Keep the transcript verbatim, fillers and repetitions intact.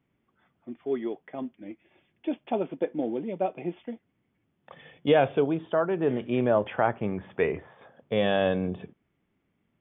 and for your company. Just tell us a bit more, will you, about the history? Yeah, so we started in the email tracking space, and